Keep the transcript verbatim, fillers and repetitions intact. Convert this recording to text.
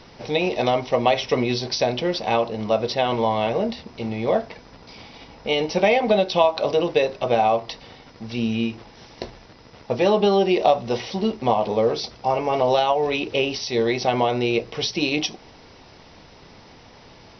Anthony, and I'm from Maestro Music Centers out in Levittown, Long Island, in New York. And today I'm going to talk a little bit about the availability of the flute modelers. I'm on a Lowrey A series. I'm on the Prestige.